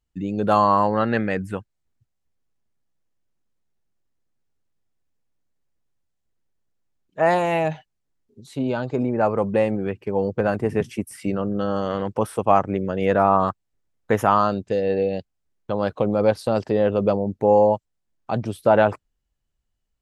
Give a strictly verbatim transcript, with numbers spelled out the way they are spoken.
Da un anno e mezzo. Eh, sì, anche lì mi dà problemi perché comunque tanti esercizi non, non posso farli in maniera pesante. Diciamo che col mio personal trainer dobbiamo un po' aggiustare